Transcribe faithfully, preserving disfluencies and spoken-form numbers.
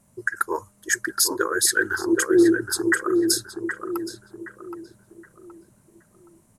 Dunkelgrau. Die Spitzen der äußeren Handschwingen sind schwarz.